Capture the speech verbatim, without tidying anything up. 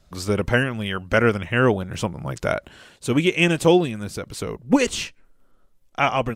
that apparently are better than heroin or something like that. So we get Anatoly in this episode, which I'll bring